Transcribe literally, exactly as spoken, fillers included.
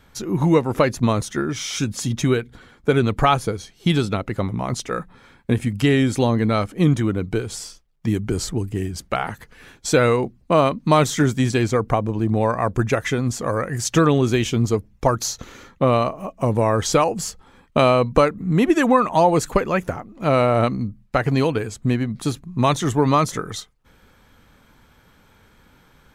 So whoever fights monsters should see to it that in the process he does not become a monster. And if you gaze long enough into an abyss, the abyss will gaze back. So uh, monsters these days are probably more our projections, our externalizations of parts uh, of ourselves. Uh, but maybe they weren't always quite like that um, back in the old days. Maybe just monsters were monsters.